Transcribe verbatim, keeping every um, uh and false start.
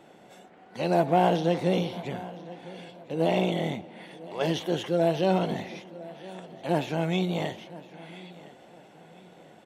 Que la paz de Cristo reine en vuestros corazones, en las familias